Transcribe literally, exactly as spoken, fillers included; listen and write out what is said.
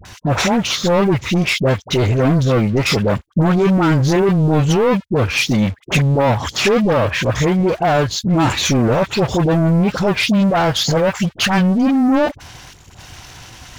و هشت سال پیش در تهران زایده شدم. ما یه منزل بزرگ داشتیم که باغچه داشت و خیلی از محصولات رو خودمون میکاشتیم و از طرفی چندین نوع